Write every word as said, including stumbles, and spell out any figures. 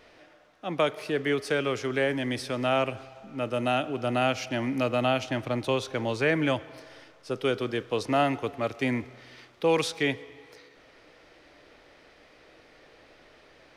ampak je bil celo življenje misionar na dana, v današnjem, na današnjem francoskem ozemlju, zato je tudi poznan kot Martin Tourski.